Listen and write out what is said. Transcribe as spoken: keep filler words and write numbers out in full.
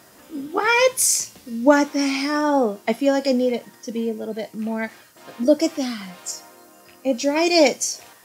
What? What the hell? I feel like I need it to be a little bit more. Look at that. It dried it.